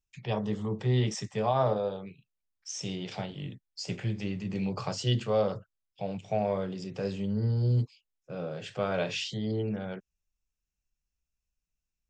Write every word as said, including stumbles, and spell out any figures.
super développées, et cetera. euh, c'est, enfin, il- c'est plus des, des démocraties, tu vois. Quand on prend euh, les États-Unis, euh, je sais pas, la Chine, euh,